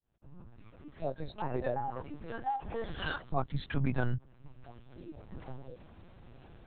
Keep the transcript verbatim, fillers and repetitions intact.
What is to be done? What is to be done?